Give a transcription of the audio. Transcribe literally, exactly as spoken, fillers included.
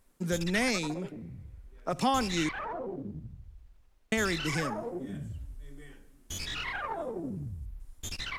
the name upon you, married to him. Yes.